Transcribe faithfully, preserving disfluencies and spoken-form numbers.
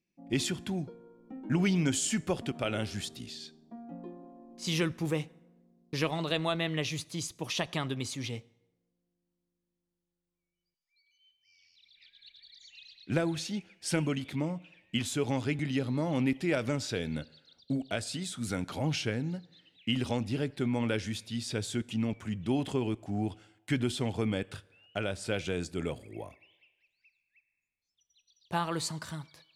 Et surtout, Louis ne supporte pas l'injustice. Si je le pouvais, je rendrais moi-même la justice pour chacun de mes sujets. Là aussi, symboliquement, il se rend régulièrement en été à Vincennes, où, assis sous un grand chêne, il rend directement la justice à ceux qui n'ont plus d'autre recours que de s'en remettre à la sagesse de leur roi. Parle sans crainte,